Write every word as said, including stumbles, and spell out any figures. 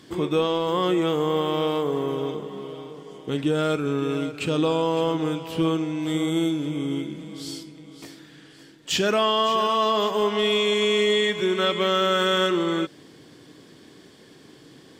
خدایا مگر کلام تو نیست، چرا امید نبند